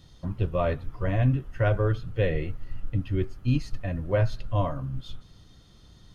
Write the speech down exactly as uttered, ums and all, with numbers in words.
divides Grand Traverse Bay into its east and west arms.